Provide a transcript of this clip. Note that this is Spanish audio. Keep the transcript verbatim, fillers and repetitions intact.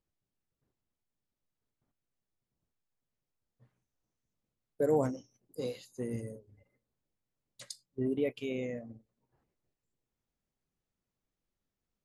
Pero bueno, este, yo diría que